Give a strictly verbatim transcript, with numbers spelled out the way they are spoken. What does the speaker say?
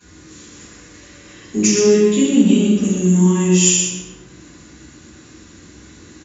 джой ты меня не понимаешь